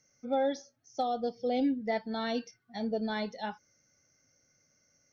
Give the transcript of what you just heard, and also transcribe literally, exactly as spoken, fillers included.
Rivers saw the film that night and the night after.